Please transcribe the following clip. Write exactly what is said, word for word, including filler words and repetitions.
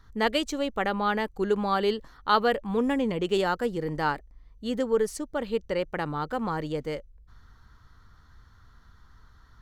நகைச்சுவை படமான குலுமாலில் அவர் முன்னணி நடிகையாக இருந்தார், இது ஒரு சூப்பர் ஹிட் திரைப்படமாக மாறியது.